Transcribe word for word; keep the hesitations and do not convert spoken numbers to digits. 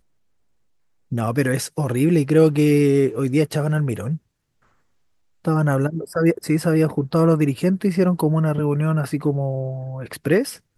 No, pero es horrible y creo que hoy día echaban al Mirón. Estaban hablando, se había- sí, se habían juntado los dirigentes, hicieron como una reunión así como express